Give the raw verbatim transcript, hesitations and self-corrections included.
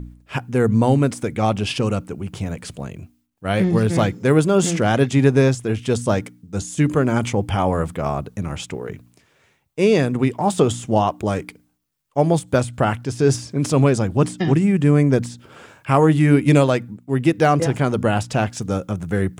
there are moments that God just showed up that we can't explain, right? Mm-hmm. Where it's like, there was no mm-hmm. strategy to this. There's just like the supernatural power of God in our story. And we also swap like almost best practices in some ways. Like, what's what are you doing that's, how are you, you know, like we get down yeah. to kind of the brass tacks of the of the very